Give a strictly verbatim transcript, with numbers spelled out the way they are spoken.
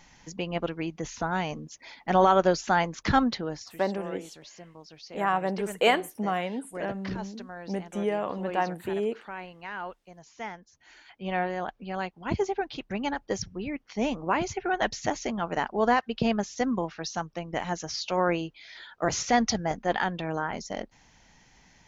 is being able to read the signs, and a lot of those signs come to us through wenn stories dich, or symbols or ceremonies. Ja, wenn du es ernst meinst ähm, mit dir und mit deinem Weg, crying out in a sense, you know, you're like, why does everyone keep bringing up this weird thing? Why is everyone obsessing over that? Well, that became a symbol for something that has a story or a sentiment that underlies it.